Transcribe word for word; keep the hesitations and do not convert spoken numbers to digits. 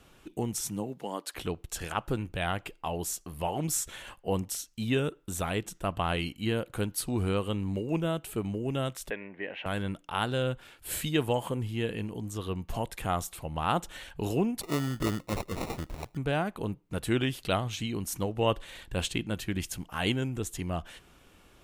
und Snowboard Club Trappenberg aus Worms und ihr seid dabei. Ihr könnt zuhören Monat für Monat, denn wir erscheinen alle vier Wochen hier in unserem Podcast-Format rund um den Trappenberg und natürlich, klar, Ski und Snowboard. Da steht natürlich zum einen das Thema